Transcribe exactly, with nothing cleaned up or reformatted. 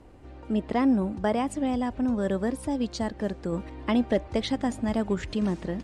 मित्रांनो, बऱ्याच वेळेला आपण वरवरचा विचार करतो आणि प्रत्यक्षात असणाऱ्या गोष्टी मात्र